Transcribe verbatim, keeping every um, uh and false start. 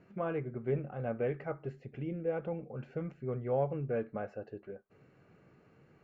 fünfmalige Gewinn einer Weltcup-Disziplinenwertung und fünf Junioren-Weltmeistertitel.